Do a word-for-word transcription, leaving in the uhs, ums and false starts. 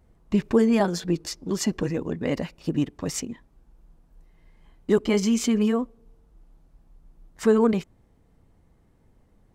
Después de Auschwitz no se puede volver a escribir poesía. Lo que allí se vio fue un